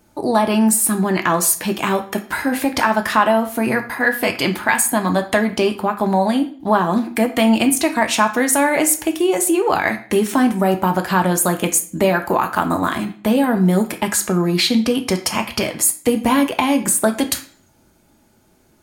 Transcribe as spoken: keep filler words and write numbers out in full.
letting someone else pick out the perfect avocado for your perfect impress them on the third date guacamole? Well, good thing Instacart shoppers are as picky as you are. They find ripe avocados like it's their guac on the line. They are milk expiration date detectives. They bag eggs like the